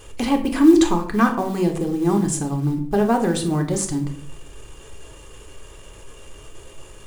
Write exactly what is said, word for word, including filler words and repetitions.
It had become the talk not only of the Leona settlement, but of others more distant.